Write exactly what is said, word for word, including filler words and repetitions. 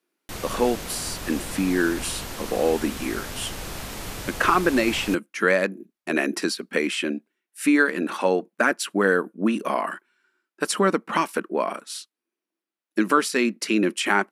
the hopes and fears of all the years. A combination of dread and anticipation, fear and hope, that's where we are. That's where the prophet was. In verse eighteen of chapter